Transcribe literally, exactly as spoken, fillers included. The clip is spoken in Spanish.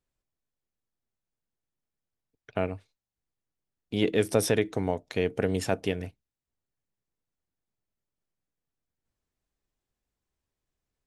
claro. ¿Y esta serie como qué premisa tiene?